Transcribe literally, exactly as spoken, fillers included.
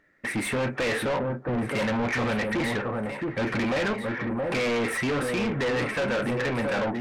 ejercicio de peso tiene muchos beneficios. El primero, que sí o sí debes tratar de incrementar un